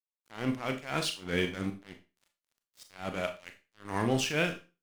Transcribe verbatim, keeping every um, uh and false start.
crime podcast where they then like, stab at like paranormal shit.